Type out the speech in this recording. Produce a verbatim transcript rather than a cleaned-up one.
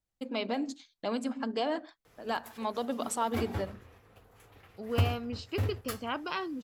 ما يبانش لو انتي محجبة. لا الموضوع بيبقى صعب جدا. ومش فكرة كان ساعات بقى